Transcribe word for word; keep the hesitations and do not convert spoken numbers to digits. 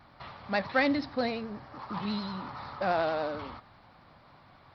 My friend is playing the uh,